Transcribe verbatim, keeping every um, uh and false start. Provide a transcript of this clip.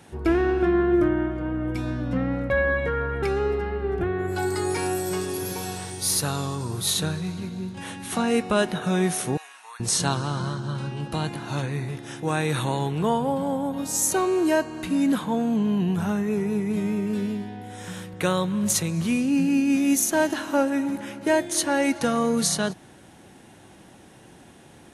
愁水揮不去，苦悶散不去，為何我心一片空虛？感情已失去，一切都失。